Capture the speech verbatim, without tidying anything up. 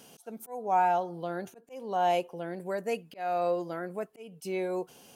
them for a while, learned what they like, learned where they go, learned what they do,